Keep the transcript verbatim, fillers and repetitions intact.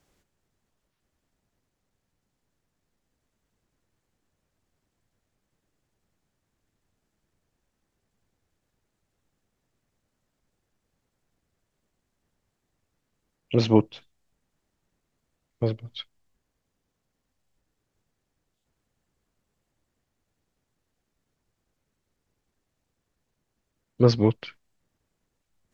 مظبوط. مظبوط. مظبوط.